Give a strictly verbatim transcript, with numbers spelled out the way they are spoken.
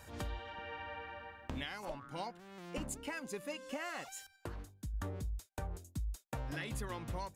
Now on Pop, it's Counterfeit Cat. Later on Pop,